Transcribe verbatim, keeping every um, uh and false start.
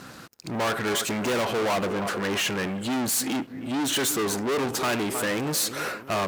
marketers can get a whole lot of information and use use just those little tiny things um,